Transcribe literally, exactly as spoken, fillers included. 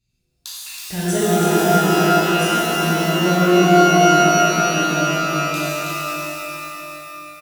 Tanzania.